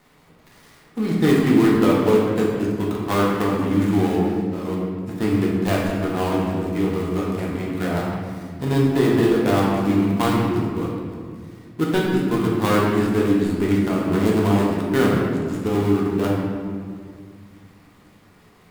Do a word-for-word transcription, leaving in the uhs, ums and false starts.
Let me say a few words about what sets this book apart from the usual uh, things that tap for knowledge in the field of uh, campaign craft, and then say a bit about the findings of the book. What sets this book apart is that it is based on randomized experiments, so